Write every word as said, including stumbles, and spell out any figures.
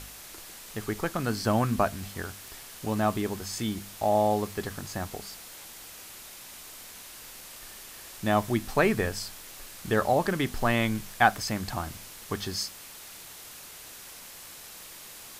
If we click on the zone button here, we'll now be able to see all of the different samples. Now if we play this, they're all going to be playing at the same time, which is